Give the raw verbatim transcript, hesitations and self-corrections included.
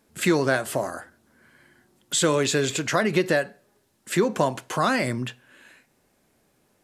fuel that far. So he says to try to get that fuel pump primed,